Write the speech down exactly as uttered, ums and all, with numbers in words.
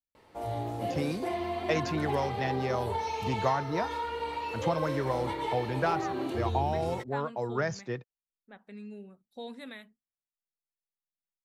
eighteen-year-old Danielle DeGardia, and twenty-one-year-old Holden Dotson. They all were arrested.